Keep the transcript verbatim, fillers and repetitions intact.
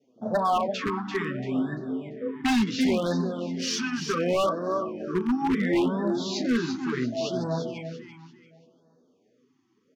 花秋见你，必先失得如云似水清。